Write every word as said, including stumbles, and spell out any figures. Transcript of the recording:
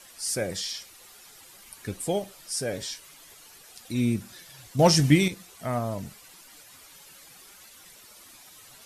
сееш. Какво сееш? И може би а,